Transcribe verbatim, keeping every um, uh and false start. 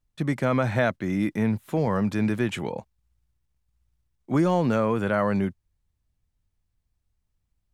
to become a happy, informed individual. We all know that our nutrition